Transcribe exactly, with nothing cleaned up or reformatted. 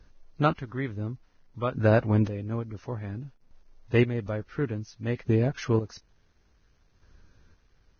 not to grieve them, but that, when they know it beforehand, they may by prudence make the actual expense.